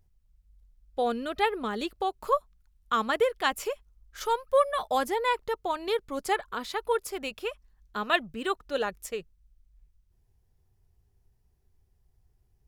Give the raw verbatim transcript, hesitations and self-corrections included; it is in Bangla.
পণ্যটার মালিকপক্ষ আমাদের কাছে সম্পূর্ণ অজানা একটা পণ্যের প্রচার আশা করছে দেখে আমার বিরক্ত লাগছে।